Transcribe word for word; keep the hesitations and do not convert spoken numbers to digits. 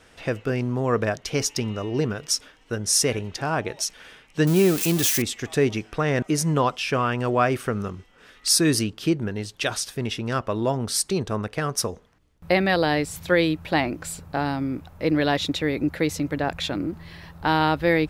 have been more about testing the limits than setting targets. The new industry strategic plan is not shying away from them. Susie Kidman is just finishing up a long stint on the council. M L A's three planks um, in relation to increasing production are very